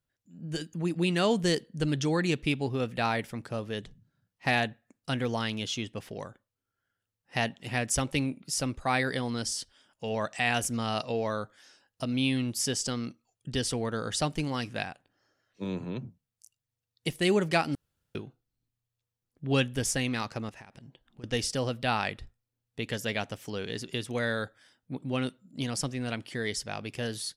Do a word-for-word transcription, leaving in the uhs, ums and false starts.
the, we, we know that the majority of people who have died from COVID had underlying issues before, had had something, some prior illness or asthma or immune system disorder or something like that. Mm-hmm. If they would have gotten the flu, would the same outcome have happened? Would they still have died because they got the flu? Is is where one of, you know, something that I'm curious about, because